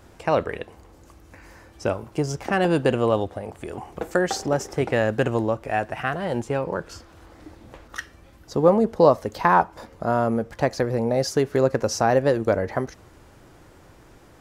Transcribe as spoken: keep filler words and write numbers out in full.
calibrated. So it gives us kind of a bit of a level playing field. But first, let's take a bit of a look at the Hana and see how it works. So when we pull off the cap, um, it protects everything nicely. If we look at the side of it, we've got our temperature.